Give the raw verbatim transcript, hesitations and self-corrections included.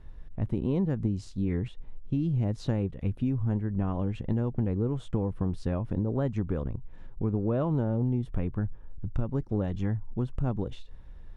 At the end of these years, he had saved a few hundred dollars and opened a little store for himself in the Ledger building, where the well-known newspaper, the Public Ledger, was published.